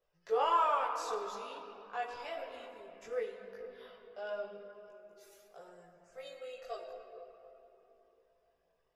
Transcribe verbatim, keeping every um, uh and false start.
God, Susie, I can't believe you drink um, uh, freeway Coke.